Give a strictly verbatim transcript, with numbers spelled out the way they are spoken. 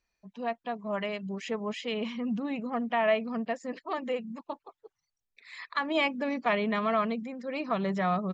তো একটা ঘরে বসে বসে দুই ঘন্টা আড়াই ঘন্টা সিনেমা দেখবো, আমি একদমই পারি না। আমার অনেকদিন ধরেই হলে যাওয়া